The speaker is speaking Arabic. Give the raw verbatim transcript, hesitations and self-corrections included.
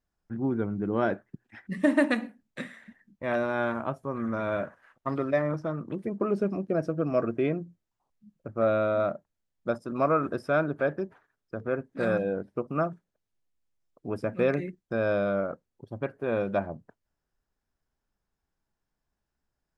جوزة من دلوقتي. يعني أنا أصلا آه، الحمد لله، يعني مثلا ممكن كل صيف ممكن أسافر مرتين. ف بس المرة السنة اللي فاتت سافرت اه. آه، السخنة، وسافرت اوكي. آه، وسافرت آه، دهب.